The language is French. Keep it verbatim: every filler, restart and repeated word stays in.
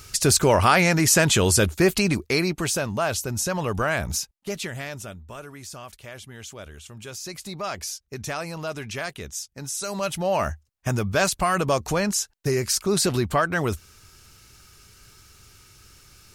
to score high-end essentials at fifty to eighty percent less than similar brands. Get your hands on buttery soft cashmere sweaters from just sixty bucks, Italian leather jackets, and so much more. And the best part about Quince, they exclusively partner with